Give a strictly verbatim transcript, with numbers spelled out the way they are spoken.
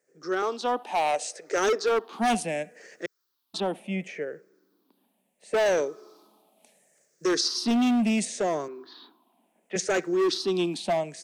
grounds our past, guides our present, and guides our future. So, they're singing these songs, just like we're singing songs